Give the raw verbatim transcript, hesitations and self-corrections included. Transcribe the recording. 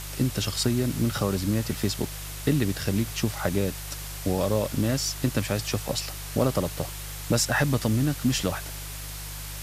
انت شخصيا من خوارزميات الفيسبوك اللي بتخليك تشوف حاجات وآراء ناس انت مش عايز تشوفها اصلا ولا طلبتها. بس احب اطمنك مش لوحدك.